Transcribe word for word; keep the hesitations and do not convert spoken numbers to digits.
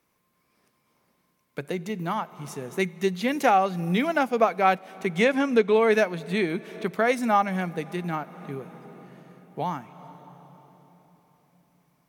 But they did not, he says. They, the Gentiles knew enough about God to give him the glory that was due, to praise and honor him. They did not do it. Why?